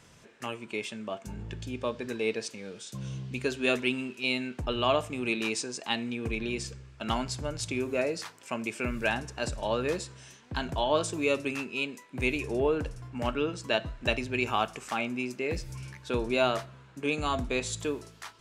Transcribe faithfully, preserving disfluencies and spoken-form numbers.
notification button to keep up with the latest news, because we are bringing in a lot of new releases and new release announcements to you guys from different brands as always. And also we are bringing in very old models that that is very hard to find these days, so we are doing our best to